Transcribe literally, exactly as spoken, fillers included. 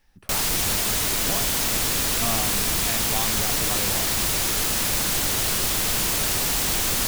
practice what um, and Ron got a lot of